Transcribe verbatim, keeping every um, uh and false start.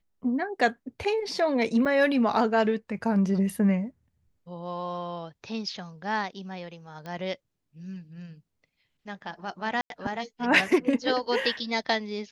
なんかテンションが今よりも上がるって感じですね。おー、テンションが今よりも上がる。うんうん。なんか、わ、笑、笑ってはる、い。上語的な感じです